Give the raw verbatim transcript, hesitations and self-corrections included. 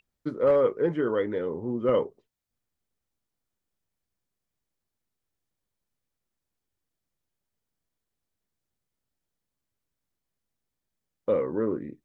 is uh, injured right now. Who's out? Oh, really?